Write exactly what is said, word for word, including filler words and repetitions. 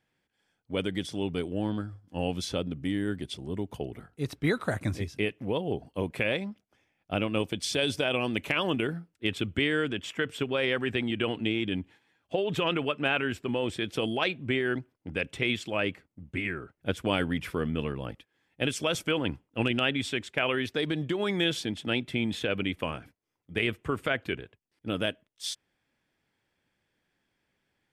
Weather gets a little bit warmer. All of a sudden, the beer gets a little colder. It's beer cracking season. It, it whoa, okay. I don't know if it says that on the calendar. It's a beer that strips away everything you don't need and holds on to what matters the most. It's a light beer that tastes like beer. That's why I reach for a Miller Lite. And it's less filling, only ninety-six calories. They've been doing this since nineteen seventy-five. They have perfected it. You know, that